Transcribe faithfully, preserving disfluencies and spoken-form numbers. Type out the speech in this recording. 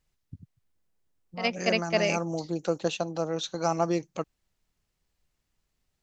Correct अरे correct मैंने यार करेक्ट। मूवी तो क्या शानदार है, उसका गाना भी एक